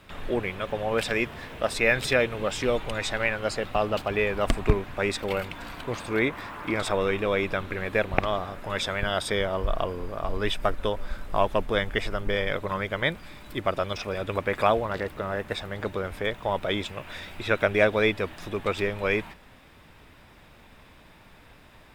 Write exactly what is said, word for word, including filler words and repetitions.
únic, no? Com molt bé s'ha dit, la ciència, la innovació, el coneixement han de ser pal de paller del futur país que volem construir, i en Salvador Illa ho ha dit en primer terme, no? El coneixement ha de ser l'eix factor al qual podem créixer també econòmicament, i per tant doncs, ha donat un paper clau en aquest, en aquest creixement que podem fer com a país, no? I si el candidat ho ha dit, el futur president ho ha dit,